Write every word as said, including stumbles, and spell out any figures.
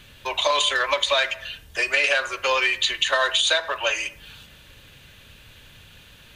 A little closer, it looks like they may have the ability to charge separately